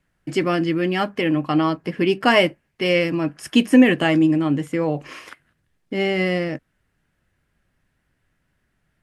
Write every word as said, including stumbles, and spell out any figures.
一番自分に合ってるのかなって振り返って、まあ、突き詰めるタイミングなんですよ。で、